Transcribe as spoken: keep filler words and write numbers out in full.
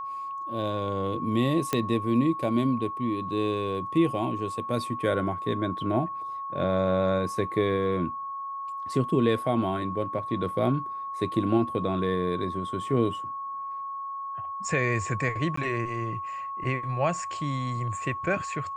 Euh, mais c'est devenu quand même de, plus, de pire, hein. Je ne sais pas si tu as remarqué maintenant, euh, c'est que surtout les femmes, hein, une bonne partie de femmes, c'est qu'ils montrent dans les réseaux sociaux. C'est c'est terrible et, et moi, ce qui me fait peur surtout,